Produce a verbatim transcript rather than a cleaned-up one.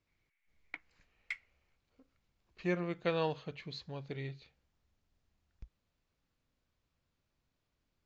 Первый канал хочу смотреть.